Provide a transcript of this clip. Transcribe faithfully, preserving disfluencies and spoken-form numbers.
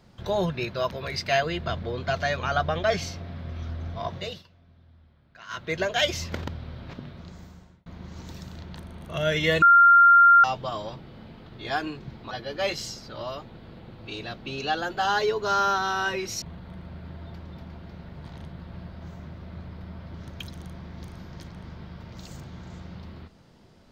Ko, dito ako may Skyway. Papunta tayong Alabang guys. Okay. Kaapit lang guys. Ayan. Haba oh. Yan. Malaga guys. So, pila-pila lang tayo guys.